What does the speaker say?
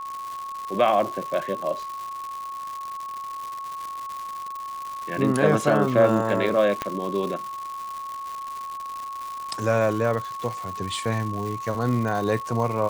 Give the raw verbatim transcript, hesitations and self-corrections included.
وباعوا ارثر في اخرها اصلا. يعني انت مثلا فاهم، كان ايه رايك في الموضوع ده؟ لا اللعبه كانت تحفه، انت مش فاهم. وكمان لعبت مره